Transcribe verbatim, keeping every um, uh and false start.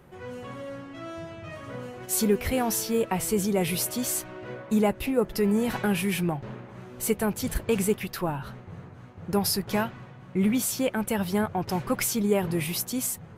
Si le créancier a saisi la justice, il a pu obtenir un jugement. C'est un titre exécutoire. Dans ce cas, l'huissier intervient en tant qu'auxiliaire de justice